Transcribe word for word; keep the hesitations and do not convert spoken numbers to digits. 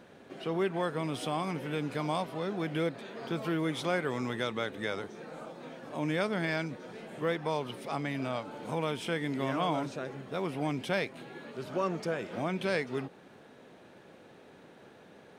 So we'd work on the song, and if it didn't come off, we'd do it two, three weeks later when we got back together. On the other hand, Great Balls, I mean, uh, Whole Lotta Shakin' Going yeah, On, shaking. That was one take. Just one take. One take. We'd